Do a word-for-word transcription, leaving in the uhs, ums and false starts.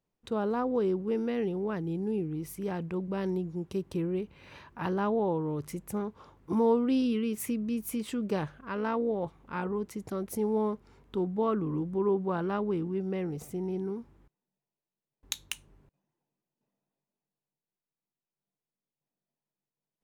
Ètò aláwọ̀ ewé mẹ́rin wà nínú ìrísí àdọ́gbandígùn kékeré aláwọ̀ aró títan. Mo rí ìrísí bíi ti ṣúgà aláwọ̀ aró títan tí wọ́n to bọ́ọ̀lù róbóróbó aláwọ̀ ewé mẹ́rin sí nínú.